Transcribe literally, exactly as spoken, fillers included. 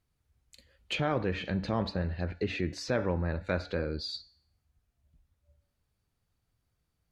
Childish and Thompson have issued several manifestos.